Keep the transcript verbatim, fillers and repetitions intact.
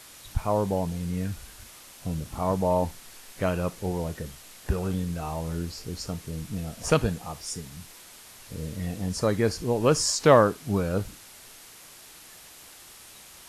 Powerball Mania, when the Powerball got up over like a billion dollars or something, you know, something obscene. And, and so I guess, well, let's start with